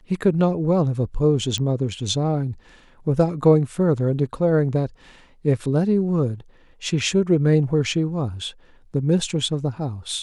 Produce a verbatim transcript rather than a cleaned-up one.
He could not well have opposed his mother's design without going further and declaring that, if Letty would, she should remain where she was, the mistress of the house,